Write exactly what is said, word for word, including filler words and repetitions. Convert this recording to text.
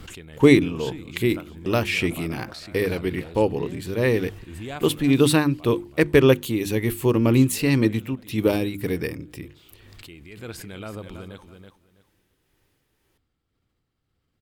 quello che la Shekinah era per il popolo di Israele, lo Spirito Santo è per la Chiesa che forma l'insieme di tutti i vari credenti.